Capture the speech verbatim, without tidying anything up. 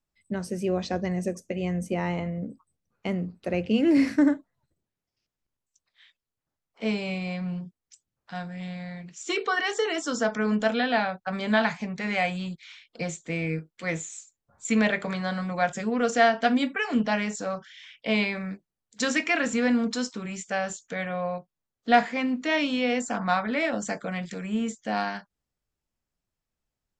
No sé si vos ya tenés experiencia en, en trekking. Em, a ver, sí, podría ser eso, o sea, preguntarle a la- también a la gente de ahí, este, pues, si me recomiendan un lugar seguro, o sea, también preguntar eso. Em, yo sé que reciben muchos turistas, pero la gente ahí es amable, o sea, con el turista.